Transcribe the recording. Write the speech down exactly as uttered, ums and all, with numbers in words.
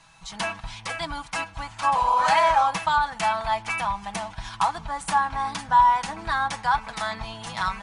You know, if they move too quick, go away, or they're falling down like a domino. All the best are men by them, now they got the money on